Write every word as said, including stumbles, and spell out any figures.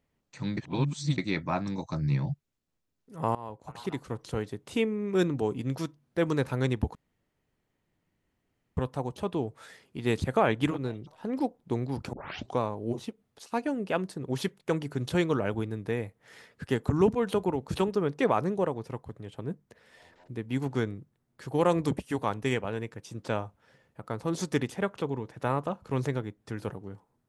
경기 로드들이 되게 많은 것 같네요. 아, 확실히 그렇죠. 이제 팀은 뭐 인구 때문에 당연히 뭐 그렇다고 쳐도 이제 제가 알기로는 한국 농구 경구가 오십사 경기 아무튼 오십 경기 근처인 걸로 알고 있는데 그게 글로벌적으로 그 정도면 꽤 많은 거라고 들었거든요, 저는. 근데 미국은 그거랑도 비교가 안 되게 많으니까 진짜 약간 선수들이 체력적으로 대단하다? 그런 생각이 들더라고요.